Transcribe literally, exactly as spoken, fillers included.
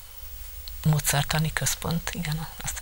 módszertani központ, igen, azt